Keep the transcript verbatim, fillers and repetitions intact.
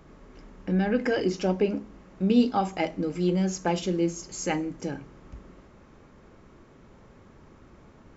America is dropping me off at Novena Specialist Centre